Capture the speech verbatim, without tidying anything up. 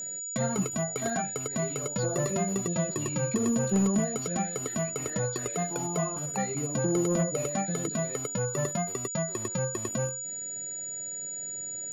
没有昨天的你，有就会在那个结果，没有不完美的结果。